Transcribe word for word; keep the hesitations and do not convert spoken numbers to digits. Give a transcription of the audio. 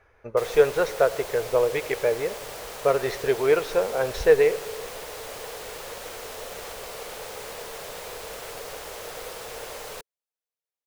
en versions estàtiques de la Viquipèdia per distribuir-se en C D